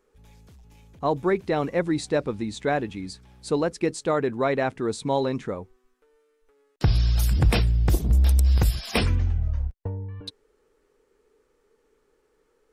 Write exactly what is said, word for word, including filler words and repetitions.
I'll break down every step of these strategies, so let's get started right after a small intro.